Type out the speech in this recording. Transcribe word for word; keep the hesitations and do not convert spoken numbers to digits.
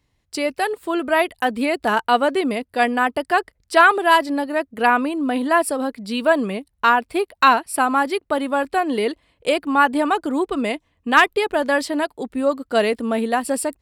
चेतन Fulbright अध्येता अवधिमे कर्नाटकक चामराजनगरक ग्रामीण महिलासभक जीवनमे आर्थिक आ सामाजिक परिवर्तन लेल एक माध्यमक रूपमे नाट्य प्रदर्शनक उपयोग करैत महिला सशक्तिकरण